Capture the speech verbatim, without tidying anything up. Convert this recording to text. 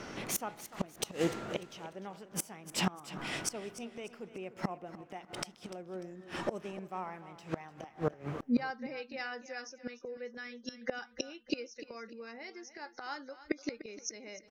subsequent to each other, not at the same time. So we think there could be a problem with that particular room or the environment around that room. याद रहे कि आज रियासत में Covid nineteen का एक case record हुआ है जिसका ताल्लुक पिछले केस से है।